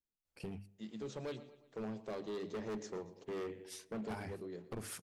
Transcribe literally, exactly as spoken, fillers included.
Ok. Y, y tú, Samuel, ¿cómo has estado? ¿Qué, qué has hecho? ¿Qué, cuéntame Ay, la tuya? uf,